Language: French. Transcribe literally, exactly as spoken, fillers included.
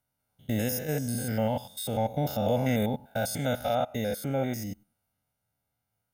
Les espèces de ce genre se rencontrent à Bornéo, à Sumatra et à Sulawesi.